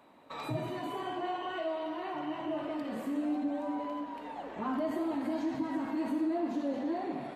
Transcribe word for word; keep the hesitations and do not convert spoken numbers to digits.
谢谢上课还有还有还有我们的师傅，好，再送两下去看场，开始没有水。